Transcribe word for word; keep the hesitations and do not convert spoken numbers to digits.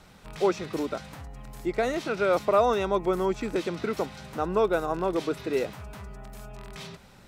Очень круто. И, конечно же, в пролом я мог бы научиться этим трюкам намного-намного быстрее.